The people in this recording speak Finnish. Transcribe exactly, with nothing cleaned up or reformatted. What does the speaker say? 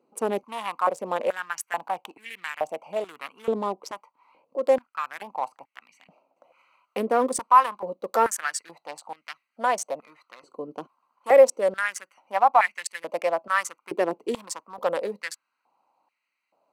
kutsunut miehen karsimaan elämästään kaikki ylimääräiset hellyyden ilmaukset, kuten kaverin koskettamisen. Entä onko se paljon puhuttu kansalaisyhteiskunta, naisten yhteiskunta? Järjestöjen naiset ja vapaaehtoistyötä tekevät naiset pitävät ihmiset mukana yhteiskunnassa.